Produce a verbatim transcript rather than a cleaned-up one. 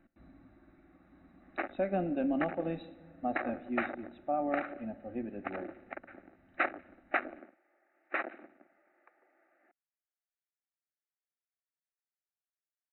Second, the monopolist must have used its power in a prohibited way.